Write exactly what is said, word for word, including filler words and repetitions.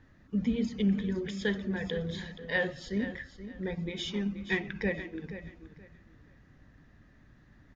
These include such metals as zinc, magnesium, and cadmium.